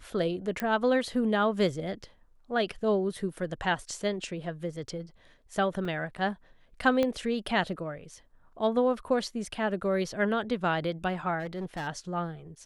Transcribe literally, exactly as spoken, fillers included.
Hopefully, the travelers who now visit, like those who for the past century have visited South America, come in three categories, although of course these categories are not divided by hard and fast lines.